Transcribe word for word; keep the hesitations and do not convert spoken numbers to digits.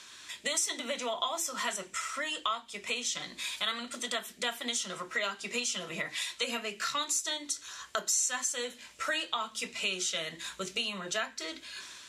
This individual also has a preoccupation, and I'm going to put the def definition of a preoccupation over here. They have a constant, obsessive preoccupation with being rejected,